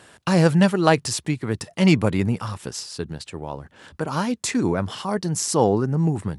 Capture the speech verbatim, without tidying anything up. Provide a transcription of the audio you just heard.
"I have never liked to speak of it to anybody in the office," said Mister Waller, "but I, too, am heart and soul in the movement.